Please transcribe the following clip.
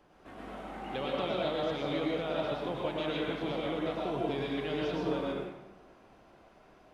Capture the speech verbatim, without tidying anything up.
Levantó la cabeza, lo vio atrás a sus compañeros, le puso la pelota justa y definió de zurda.